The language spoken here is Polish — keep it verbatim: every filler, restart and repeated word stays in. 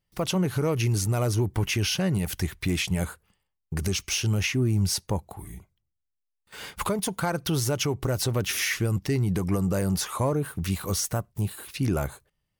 Spaczonych rodzin znalazło pocieszenie w tych pieśniach, gdyż przynosiły im spokój. W końcu Kartus zaczął pracować w świątyni, doglądając chorych w ich ostatnich chwilach